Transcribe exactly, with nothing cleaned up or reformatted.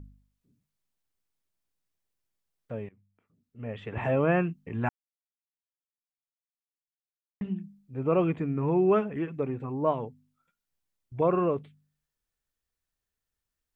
طيب ماشي. الحيوان اللي لدرجة ان هو يقدر يطلعه بره